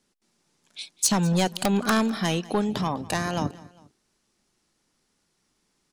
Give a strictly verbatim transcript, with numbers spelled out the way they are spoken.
尋日咁啱喺觀塘嘉樂